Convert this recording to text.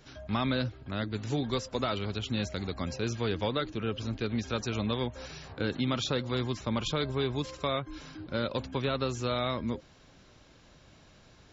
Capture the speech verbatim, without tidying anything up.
mamy no jakby dwóch gospodarzy, chociaż nie jest tak do końca. Jest wojewoda, który reprezentuje administrację rządową i marszałek województwa. Marszałek województwa odpowiada za... No,